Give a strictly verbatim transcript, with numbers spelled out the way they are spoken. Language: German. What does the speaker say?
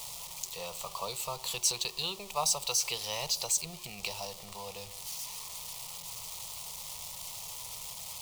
Der Verkäufer kritzelte irgendwas auf das Gerät, das ihm hingehalten wurde.